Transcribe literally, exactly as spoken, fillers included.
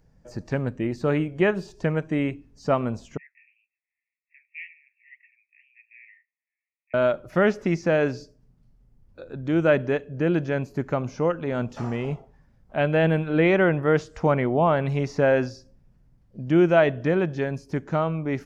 to Timothy. So he gives Timothy some instructions. Uh, first he says, do thy di- diligence to come shortly unto me. And then in, later in verse twenty-one he says, do thy diligence to come before